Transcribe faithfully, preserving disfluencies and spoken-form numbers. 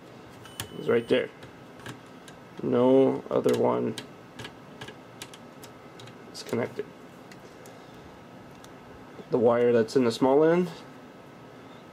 It's right there. No other one is connected. The wire that's in the small end